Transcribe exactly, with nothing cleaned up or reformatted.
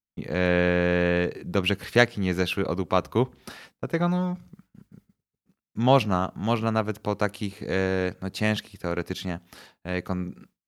dobrze krwiaki nie zeszły od upadku. Dlatego no można, można nawet po takich no, ciężkich teoretycznie